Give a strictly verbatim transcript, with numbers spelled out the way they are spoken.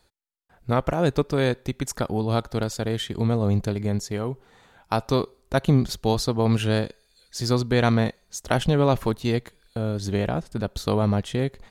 No a práve toto je typická úloha, ktorá sa rieši umelou inteligenciou, a to takým spôsobom, že si zozbierame strašne veľa fotiek e, zvierat, teda psov a mačiek,